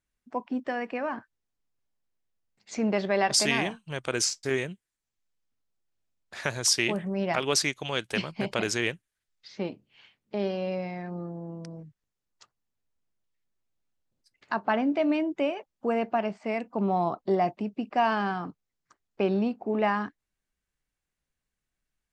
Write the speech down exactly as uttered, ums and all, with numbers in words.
un poquito de qué va, sin desvelarte Sí, nada. me parece bien. Sí, Pues mira, algo así como el tema, me parece bien. sí. Em, Aparentemente puede parecer como la típica película